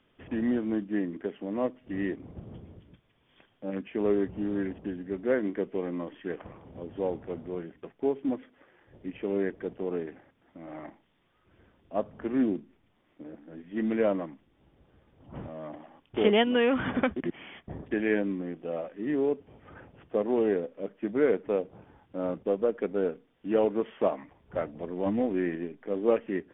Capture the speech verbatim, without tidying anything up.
Всемирный день космонавтики и человек Юрий Алексеевич Гагарин, который нас всех звал, как говорится, в космос, и человек, который э, открыл э, землянам э, Вселенную. Вселенную, да. И вот второе октября, это э, тогда, когда я уже сам как бы рванул, и казахи